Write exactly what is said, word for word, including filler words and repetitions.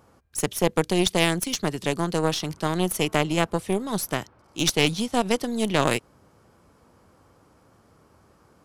sepse për të ishte e rëndësishme të tregonte Washingtonit se Italia po firmoste. Ishte e gjitha vetëm një lojë.